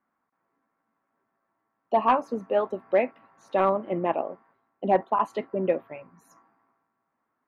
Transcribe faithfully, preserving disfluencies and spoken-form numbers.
The house was built of brick, stone, and metal, and had plastic window frames.